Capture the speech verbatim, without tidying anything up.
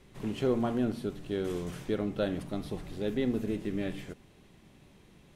Ключевой момент все-таки в первом тайме, в концовке. Забей мы третий мяч.